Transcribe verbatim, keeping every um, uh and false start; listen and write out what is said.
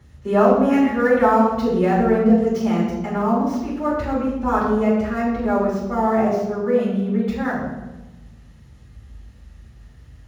The old man hurried off to the other end of the tent, and almost before Toby thought he had time to go as far as the ring, he returned.